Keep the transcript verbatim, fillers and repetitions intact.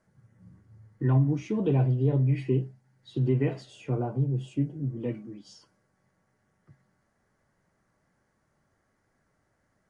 L'embouchure de la rivière Duffé se déverse sur la rive sud du lac Buies.